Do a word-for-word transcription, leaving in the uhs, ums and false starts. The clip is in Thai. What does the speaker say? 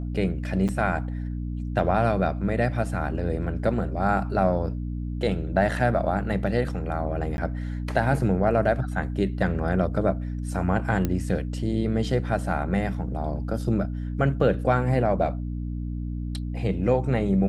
เก่งคณิตศาสตร์แต่ว่าเราแบบไม่ได้ภาษาเลยมันก็เหมือนว่าเราเก่งได้แค่แบบว่าในประเทศของเราอะไรเงี้ยครับแต่ถ้าสมมุติว่าเราได้ภาษาอังกฤษอย่างน้อยเราก็แบบสามารถอ่านรีเสิร์ชที่ไม่ใช่ภาษาแม่ของเราก็คือแบบมันเปิดกว้างให้เราแบบเห็นโลกในมุม